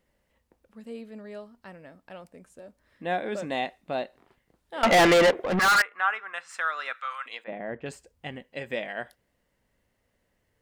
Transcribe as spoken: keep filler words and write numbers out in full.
Were they even real? I don't know. I don't think so. No, it was but... net, but... Oh. I mean, it, not not even necessarily a bone iver, just an iver.